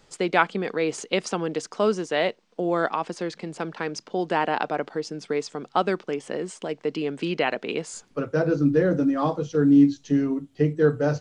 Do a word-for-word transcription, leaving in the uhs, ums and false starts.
They document race if someone discloses it, or officers can sometimes pull data about a person's race from other places, like the D M V database. But if that isn't there, then the officer needs to take their best